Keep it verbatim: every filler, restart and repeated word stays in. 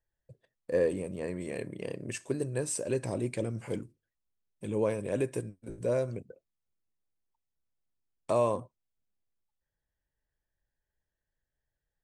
آه، يعني يعني يعني يعني مش كل الناس قالت عليه كلام حلو، اللي هو يعني قالت ان ده من. اه.